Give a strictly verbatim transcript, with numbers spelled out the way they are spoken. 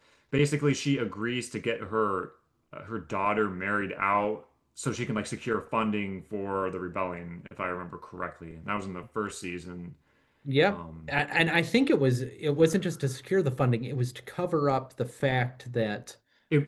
Basically, she agrees to get her uh, her daughter married out so she can like secure funding for the rebellion, if I remember correctly. And that was in the first season. Yep. Um, And I think it was it wasn't just to secure the funding, it was to cover up the fact that it